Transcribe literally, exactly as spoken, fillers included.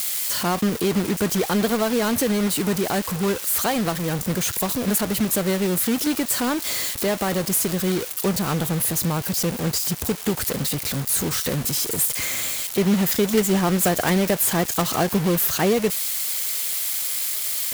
haben eben über die andere Variante, nämlich über die alkoholfreien Varianten gesprochen. Und das habe ich mit Saverio Friedli getan, der bei der Distillerie unter anderem fürs Marketing und die Produktentwicklung zuständig ist. Eben, Herr Friedli, Sie haben seit einiger Zeit auch alkoholfreie Getränke